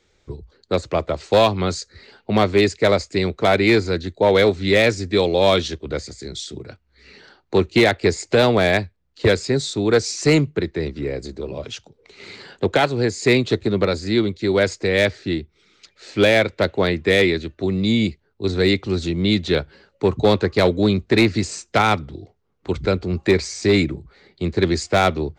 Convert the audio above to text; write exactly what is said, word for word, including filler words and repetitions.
das plataformas, uma vez que elas tenham clareza de qual é o viés ideológico dessa censura. Porque a questão é que a censura sempre tem viés ideológico. No caso recente aqui no Brasil, em que o S T F flerta com a ideia de punir os veículos de mídia por conta que algum entrevistado, portanto um terceiro entrevistado,